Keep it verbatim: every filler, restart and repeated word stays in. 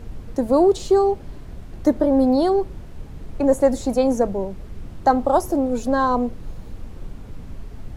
Ты выучил, ты применил и на следующий день забыл. Там просто нужна